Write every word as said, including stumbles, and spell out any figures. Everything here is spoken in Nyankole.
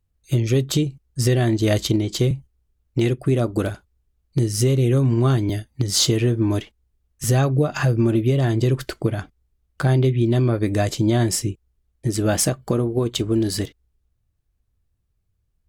Enjoki z'erangi ya kinekye n'erikwiragura nizizereera omu mwanya nizisherura ebimuri. Zaagwa aha bimuri by'erangi erikutukura kandi ebiine amababi ga kinyaatsi nizibaasa kukora obwoki bunuzire.